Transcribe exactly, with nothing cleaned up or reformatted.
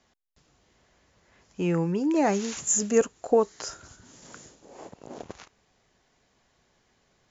и у меня есть сберкот